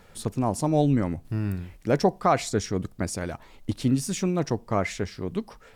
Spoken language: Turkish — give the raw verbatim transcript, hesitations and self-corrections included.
satın alsam olmuyor mu? Hmm. ile çok karşılaşıyorduk mesela. İkincisi şununla çok karşılaşıyorduk.